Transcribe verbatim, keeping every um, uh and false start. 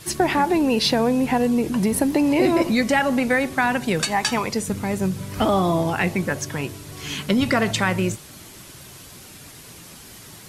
Thanks for having me, showing me how to do something new. Your dad will be very proud of you. Yeah, I can't wait to surprise him. Oh, I think that's great. And you've got to try these.